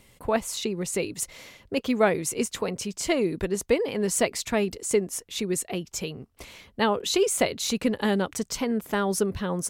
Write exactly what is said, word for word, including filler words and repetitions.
requests she receives. Mickey Rose is twenty-two, but has been in the sex trade since she was eighteen. Now, she said she can earn up to ten thousand pounds